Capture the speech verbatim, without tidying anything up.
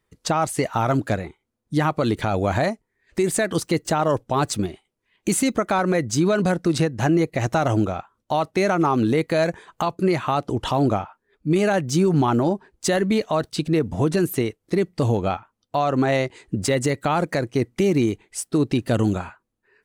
चार से आरंभ करें। यहां पर लिखा हुआ है तिरसठ उसके चार और पांच में, इसी प्रकार मैं जीवन भर तुझे धन्य कहता रहूंगा और तेरा नाम लेकर अपने हाथ उठाऊंगा। मेरा जीव मानो चर्बी और चिकने भोजन से तृप्त होगा और मैं जय जयकार करके तेरी स्तुति करूंगा।